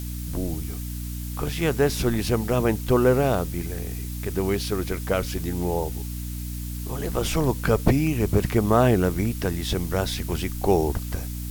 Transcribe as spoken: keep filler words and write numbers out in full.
buio. Così adesso gli sembrava intollerabile che dovessero cercarsi di nuovo. Voleva solo capire perché mai la vita gli sembrasse così corta